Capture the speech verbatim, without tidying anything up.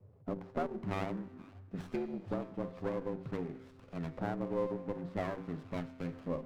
And sometimes the students don't just wear their sleeves and accommodate themselves as best they could.